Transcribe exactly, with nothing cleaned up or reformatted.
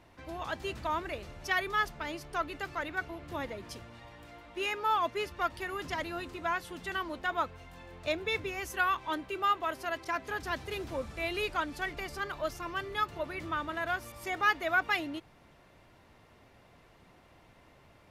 को अति कम रे चार मास पई स्थगित करने को कहुଯାଇଛି। पीएमओ ऑफिस पक्षरु जारी होइतिबा सूचना मुताबक एमबीबीएस रो अंतिम वर्षर छात्र छात्री को टेली कंसल्टेशन और सामान्य कोविड मामलार सेवा देवा पई